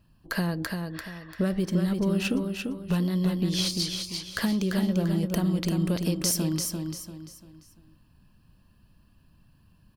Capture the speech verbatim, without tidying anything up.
mukaaga babiri n'aboojo bana n'abaishiki kandi bane bamweta Murindwa Edison.